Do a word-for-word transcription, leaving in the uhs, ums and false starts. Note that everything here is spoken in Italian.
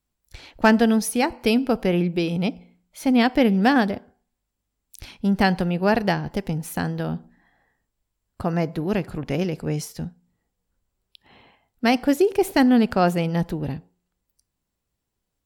Quando non si ha tempo per il bene, se ne ha per il male. Intanto mi guardate pensando: com'è duro e crudele questo. Ma è così che stanno le cose in natura.